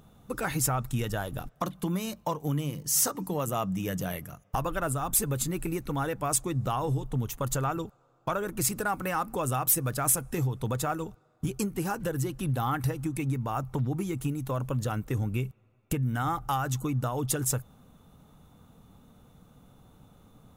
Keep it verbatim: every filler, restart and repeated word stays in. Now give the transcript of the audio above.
का हिसाब किया जाएगा और तुम्हें और उन्हें सबको अजाब दिया जाएगा। अब अगर अजाब से बचने के लिए तुम्हारे पास कोई दाव हो तो मुझ पर चला लो, और अगर किसी तरह अपने आप को अजाब से बचा सकते हो तो बचा लो। ये इंतहा दर्जे की डांट है, क्योंकि ये बात तो वो भी यकीनी तौर पर जानते होंगे कि ना आज कोई दाव चल सकता